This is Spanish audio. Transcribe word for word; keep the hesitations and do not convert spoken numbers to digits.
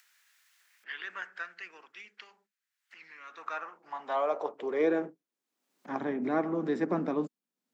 Él es bastante gordito y me va a tocar mandar a la costurera, arreglarlo de ese pantalón.